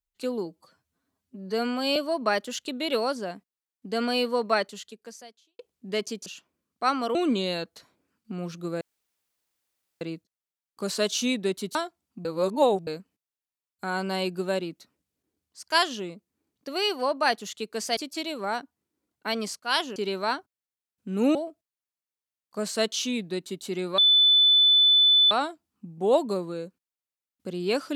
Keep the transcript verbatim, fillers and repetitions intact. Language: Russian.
Лук. Да моего батюшки береза, да моего батюшки косачи, да тетиш, помру. Нет, муж говорит. Косачи да тетя, бывы. А она и говорит. Скажи, твоего батюшки косачи терева, а не скажешь терева? Ну, косачи да тетерева, боговы. Приехали